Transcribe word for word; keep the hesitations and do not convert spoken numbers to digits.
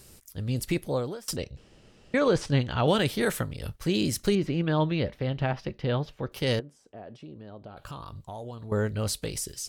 It means people are listening. If you're listening, I want to hear from you. Please, please email me at fantastic tales for kids at gmail dot com. All one word, no spaces.